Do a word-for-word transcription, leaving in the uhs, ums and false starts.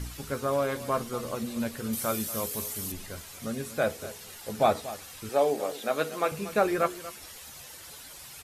pokazała, jak bardzo oni nakręcali to pod publikę. No niestety. Popatrz, zauważ, nawet Magical i Raf...